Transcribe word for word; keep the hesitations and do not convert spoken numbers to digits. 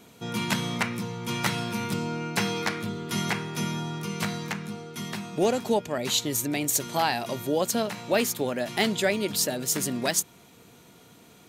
Water Corporation is the main supplier of water, wastewater and drainage services in West